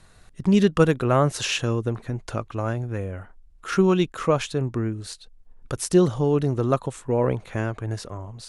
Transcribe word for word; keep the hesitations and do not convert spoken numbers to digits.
It needed but a glance to show them Kentuck lying there, cruelly crushed and bruised, but still holding the Luck of Roaring Camp in his arms.